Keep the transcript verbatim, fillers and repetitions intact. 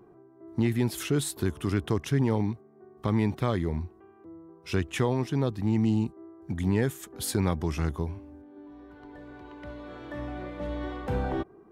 Niech więc wszyscy, którzy to czynią, pamiętają, że ciąży nad nimi gniew Syna Bożego.